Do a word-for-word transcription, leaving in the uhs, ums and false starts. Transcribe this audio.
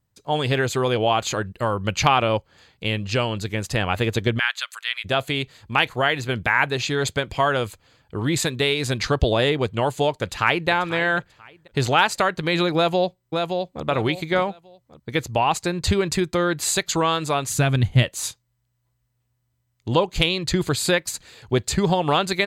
only hitters to really watch are, are Machado and Jones against him. I think it's a good matchup for Danny Duffy. Mike Wright has been bad this year, spent part of recent days in triple A with Norfolk, the Tide down the tide, there. The tide. His last start at the major league level, level about level, a week ago, level. against Boston, two and two thirds, six runs on seven hits. Locane, two for six with two home runs against